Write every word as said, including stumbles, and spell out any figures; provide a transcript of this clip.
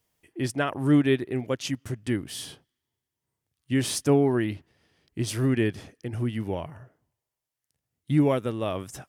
is not rooted in what you produce. Your story is rooted in who you are. You are the loved